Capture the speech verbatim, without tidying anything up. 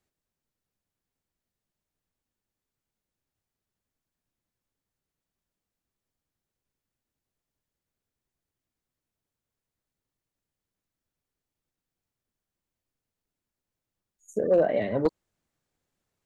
بس يعني